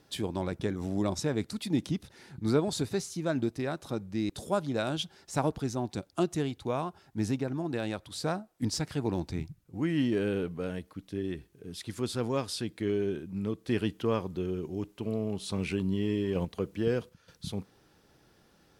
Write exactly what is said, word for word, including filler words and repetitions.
dans laquelle vous vous lancez avec toute une équipe. Nous avons ce festival de théâtre des trois villages. Ça représente un territoire, mais également derrière tout ça, une sacrée volonté. Oui, euh, ben, écoutez, ce qu'il faut savoir, c'est que nos territoires de Auton, Saint-Génier, Entrepierre sont